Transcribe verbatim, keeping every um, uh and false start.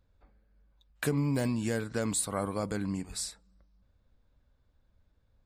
Кемнән ярдәм сорарга белмибез.